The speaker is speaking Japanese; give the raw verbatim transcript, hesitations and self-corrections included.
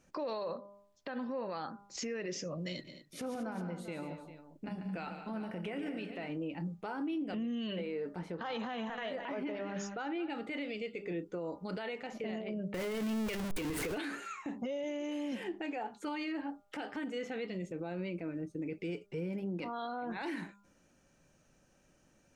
構下の方は強いですもんね。そうなんですよ。なんか、もうなんかギャグみたいに、あの、バーミンガムっていう場所が、うん、はいはいはい、わかります。バーミンガムテレビに出てくると、もう誰かしら、ね、うん、バーミンガムって言うんですけど、へーなんかそういうか感じで喋るんですよ、バーミンガムの人。なんかベ、ベーミンガムみたいな。